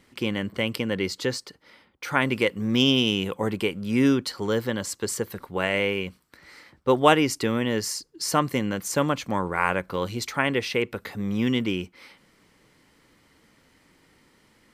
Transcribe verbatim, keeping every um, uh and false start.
and thinking that he's just trying to get me or to get you to live in a specific way. But what he's doing is something that's so much more radical. He's trying to shape a community